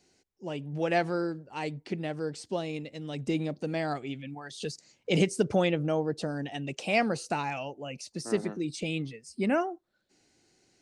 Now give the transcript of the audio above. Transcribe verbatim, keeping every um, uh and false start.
like whatever I could never explain in like Digging Up the Marrow, even where it's just, it hits the point of no return and the camera style like specifically mm-hmm. changes, you know?